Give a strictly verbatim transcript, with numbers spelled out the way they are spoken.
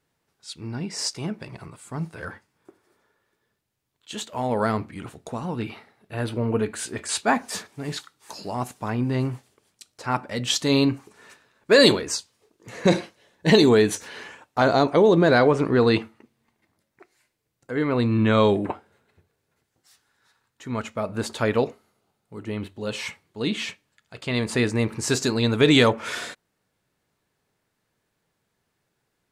Some nice stamping on the front there. Just all around beautiful quality, as one would ex expect. Nice cloth binding, top edge stain. But anyways, anyways, I, I will admit I wasn't really, I didn't really know too much about this title, or James Blish. Blish? I can't even say his name consistently in the video.